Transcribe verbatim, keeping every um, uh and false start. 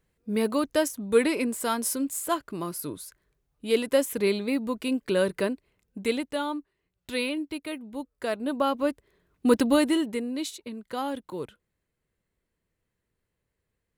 مےٚ گوٚو تس بٕڑٕ انسان سنٛد سکھ محسوس ییٚلہ تس ریلوے بکنگ کلرکن دلہ تام ٹرٛین ٹکٹ بک کرنہٕ باپت متبادل دنہٕ نش انکار کوٚر۔